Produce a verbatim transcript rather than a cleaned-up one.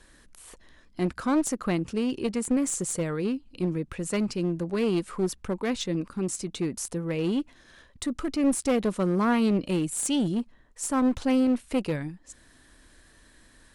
and consequently it is necessary, in representing the wave whose progression constitutes the ray, to put instead of a line A C some plane figure,